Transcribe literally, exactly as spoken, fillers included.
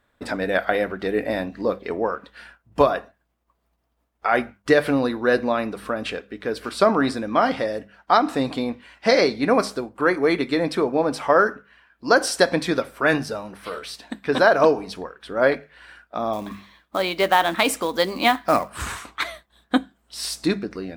time I ever did it, and look, it worked. But I definitely redlined the friendship because for some reason in my head, I'm thinking, hey, you know what's the great way to get into a woman's heart? Let's step into the friend zone first, because that always works, right? Um, well, you did that in high school, didn't you? Oh, stupidly in